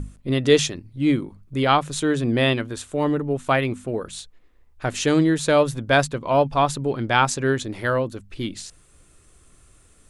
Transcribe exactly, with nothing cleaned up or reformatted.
In addition, you, the officers and men of this formidable fighting force, have shown yourselves the best of all possible ambassadors and heralds of peace.